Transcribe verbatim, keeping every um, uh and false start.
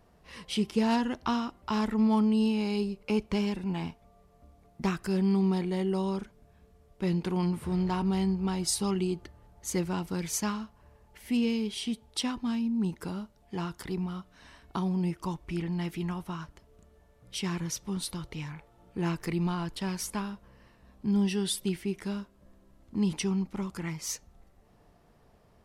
și chiar a armoniei eterne, dacă în numele lor, pentru un fundament mai solid, se va vărsa fie și cea mai mică lacrima a unui copil nevinovat. Și a răspuns tot el: lacrima aceasta nu justifică niciun progres.